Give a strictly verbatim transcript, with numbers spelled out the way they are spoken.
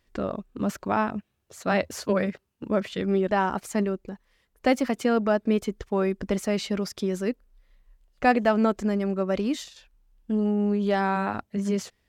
что Москва свой, свой вообще мир. Да, абсолютно. Кстати, хотела бы отметить твой потрясающий русский язык. Как давно ты на нем говоришь? Ну, я здесь